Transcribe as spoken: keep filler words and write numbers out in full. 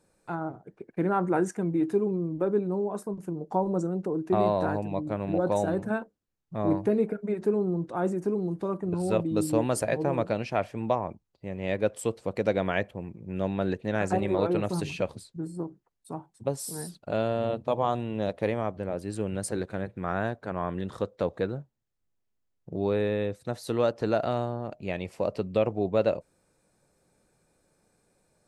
آه ك- كريم عبد العزيز كان بيقتله من باب ان هو اصلا في المقاومه زي ما انت قلت لي اه بتاعت هم ال- كانوا الوقت مقاومة. ساعتها. اه والتاني كان بيقتله من منط... عايز يقتله من منطلق ان هو بالظبط، بي... بس هم بيحب ساعتها ما الموضوع ده. كانوش عارفين بعض، يعني هي جت صدفة كده جمعتهم ان هم الاتنين عايزين ايوه يموتوا ايوه نفس فاهمك الشخص. بالظبط. صح صح تمام. بس آه طبعا كريم عبد العزيز والناس اللي كانت معاه كانوا عاملين خطة وكده، وفي نفس الوقت لقى يعني في وقت الضرب وبدأ